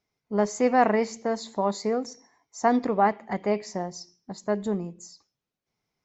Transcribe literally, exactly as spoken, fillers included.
Les seves restes fòssils s'han trobat a Texas, Estats Units.